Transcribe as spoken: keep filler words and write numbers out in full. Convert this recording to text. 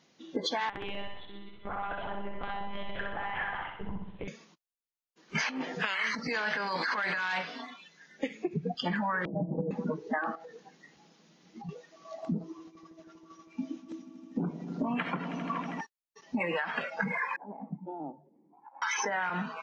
I feel like a little toy guy. And horror. Here we go. So,